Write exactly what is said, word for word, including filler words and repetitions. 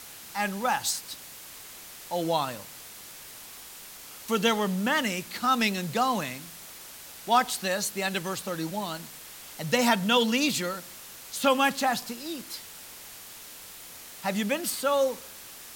and rest a while. For there were many coming and going. Watch this, the end of verse thirty-one. And they had no leisure so much as to eat. Have you been so